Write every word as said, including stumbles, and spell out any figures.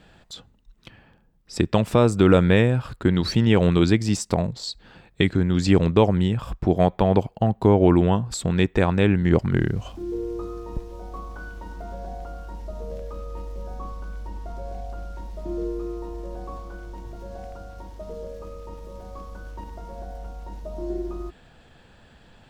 C'est en face de la mer que nous finirons nos existences et que nous irons dormir pour entendre encore au loin son éternel murmure.